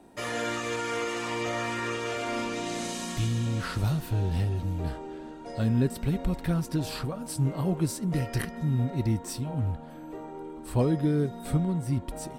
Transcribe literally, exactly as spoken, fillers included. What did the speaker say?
Die Schwafelhelden. Ein Let's Play-Podcast des Schwarzen Auges in der dritten Edition. Folge fünfundsiebzig.